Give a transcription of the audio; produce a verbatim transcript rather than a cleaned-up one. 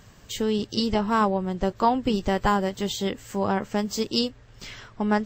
除以一的话，我们的公比得到的就是负二分之一。我们